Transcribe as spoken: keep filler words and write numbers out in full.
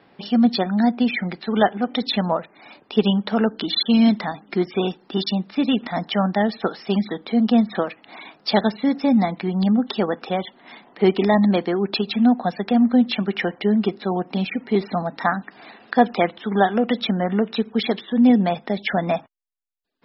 Hima Jalnga di Shungizula Lopta Chimor, Tiring Toloki Shinyuntang, Guze, Dijin Ziri Tang Jondar So Singsu Tungensor, Chagasuze Nangu Nimu Kewater, Pögilan Mebe Utichino Konsagam Chimbucho Tungizo Tinshu Pusomotang, Kapter Zula Lopta Chimor Lopchi Kushab Sunil Mehta Chone.